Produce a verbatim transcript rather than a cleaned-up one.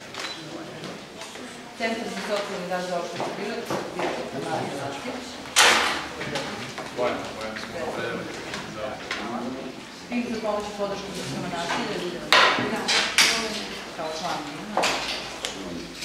Център за собствена за обща кабина, Пик за помощ и поддръжка за дискриминация, да видим. Kao član.